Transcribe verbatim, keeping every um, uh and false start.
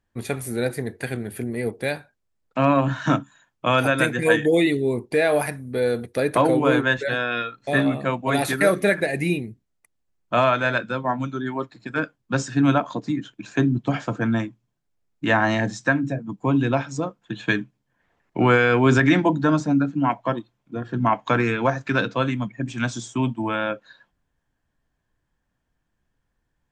شمس زناتي متاخد من فيلم ايه وبتاع. اه اه لا لا، حاطين دي حقيقة. كاوبوي وبتاع، واحد ب- بطاقية هو كاوبوي يا باشا وبتاع. اه فيلم اه ما كاوبوي انا عشان كده كده. قلت لك ده قديم. اه لا لا، ده معمول له ريورك كده، بس فيلم لا خطير، الفيلم تحفة فنية. يعني هتستمتع بكل لحظة في الفيلم. و... وذا جرين بوك ده مثلا، ده فيلم عبقري. ده فيلم عبقري، واحد كده ايطالي ما بيحبش الناس السود و...